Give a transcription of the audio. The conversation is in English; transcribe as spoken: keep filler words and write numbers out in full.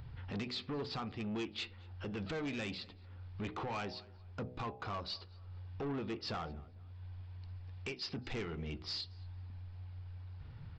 and explore something which, at the very least, requires a podcast all of its own. It's the pyramids.